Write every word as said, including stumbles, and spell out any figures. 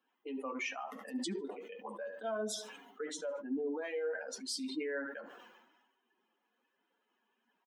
in Photoshop and duplicate it. What that does, breaks it up in a new layer, as we see here. Yep.